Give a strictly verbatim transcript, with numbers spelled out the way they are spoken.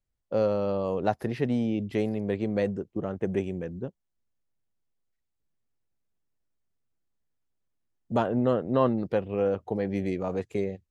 uh, l'attrice di Jane in Breaking Bad durante Breaking Bad. Ma no- non per come viveva, perché